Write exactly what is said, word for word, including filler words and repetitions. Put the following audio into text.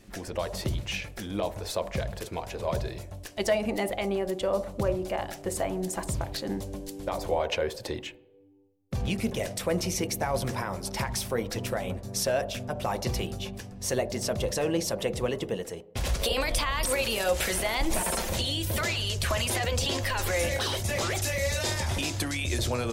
That I teach love the subject as much as I do. I don't think there's any other job where you get the same satisfaction. That's why I chose to teach. You could get twenty-six thousand pounds tax-free to train. Search Apply to Teach. Selected subjects only, subject to eligibility. Gamertag Radio presents E three twenty seventeen coverage. E three is one of the